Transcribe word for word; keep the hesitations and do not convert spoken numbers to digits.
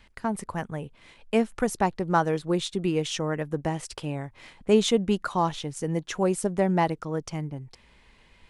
Consequently, if prospective mothers wish to be assured of the best care, they should be cautious in the choice of their medical attendant.